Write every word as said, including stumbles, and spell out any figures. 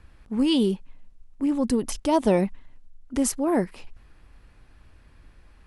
We, we will do it together. This work.